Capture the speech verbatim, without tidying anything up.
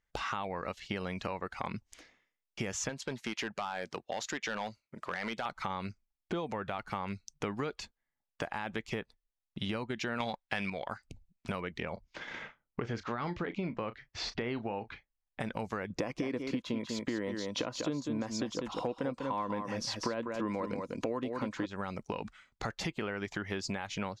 power of healing to overcome. He has since been featured by The Wall Street Journal, Grammy dot com, Billboard dot com, The Root, The Advocate, Yoga Journal, and more. No big deal. With his groundbreaking book, Stay Woke, and over a decade, decade of teaching, teaching experience, experience, Justin's, Justin's message of hope and empowerment, empowerment has spread, spread through more than forty countries around the globe, particularly through his national